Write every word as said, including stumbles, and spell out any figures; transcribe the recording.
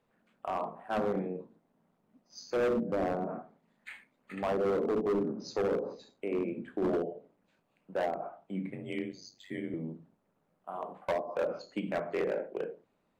Um, having said that, MITRE open sourced a tool that you can use to um, process P CAP data with